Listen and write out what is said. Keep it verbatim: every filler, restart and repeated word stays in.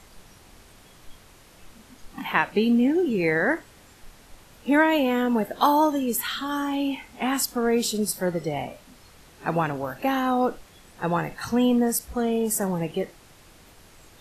Happy New Year! Here I am with all these high aspirations for the day. I want to work out. I want to clean this place. I want to get